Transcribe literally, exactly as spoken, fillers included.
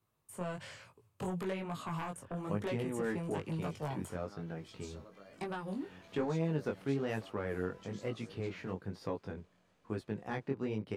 Uh, problemen gehad om een plekje te vinden in dat land. twenty nineteen. En waarom? Joanne is a freelance writer and educational consultant who has been actively engaged